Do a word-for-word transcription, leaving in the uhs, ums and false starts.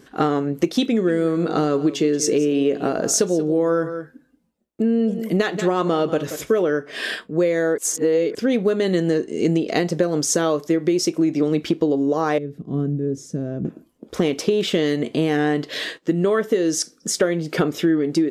Um, the Keeping Room, uh, which is a uh, Civil War, mm, not drama, but a thriller, where the three women in the in the antebellum South, they're basically the only people alive on this uh, plantation, and the North is starting to come through and do